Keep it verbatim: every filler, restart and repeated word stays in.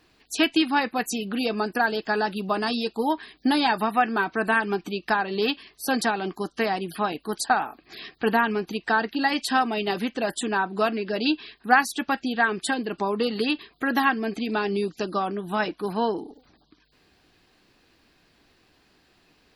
क्षति भएपछि गृह मन्त्रालयका लागि बनाइएको नयाँ भवनमा प्रधानमन्त्री कार्यालय सञ्चालनको तयारी भएको छ। प्रधानमन्त्री कार्कीलाई छ महिनाभित्र चुनाव गर्ने गरी राष्ट्रपति रामचन्द्र पौडेलले प्रधानमन्त्रीमा नियुक्त गर्नु भएको हो।